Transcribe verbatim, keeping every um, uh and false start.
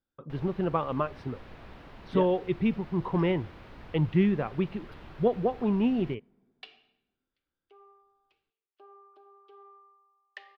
There's nothing about a maximum. So yeah. if people can come in and do that, we can. What what we need is